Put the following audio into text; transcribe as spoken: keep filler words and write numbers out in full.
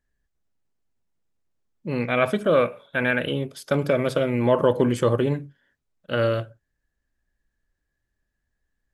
أمم، على فكرة يعني أنا إيه بستمتع مثلا مرة كل شهرين. آه